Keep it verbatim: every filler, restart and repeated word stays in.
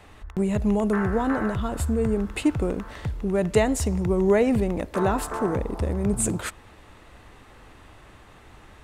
We had more than one and a half million people who were dancing, who were raving at the Love Parade. I mean, it's incredible.